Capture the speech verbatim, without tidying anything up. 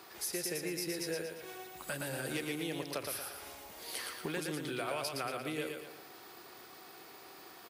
السياسة هذه سياسة أنا يمينية متطرفة، ولازم العواصم العربية